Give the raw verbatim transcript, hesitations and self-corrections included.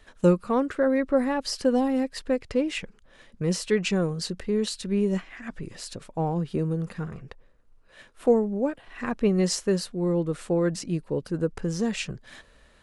though contrary perhaps to thy expectation, Mister Jones appears to be the happiest of all humankind. For what happiness this world affords equal to the possession